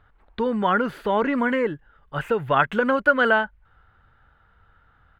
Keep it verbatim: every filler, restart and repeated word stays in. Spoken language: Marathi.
तो माणूस सॉरी म्हणेल असं वाटलं नव्हतं मला.